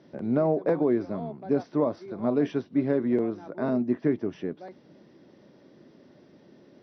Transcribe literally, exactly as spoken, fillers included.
No egoism, distrust, malicious behaviors, and dictatorships.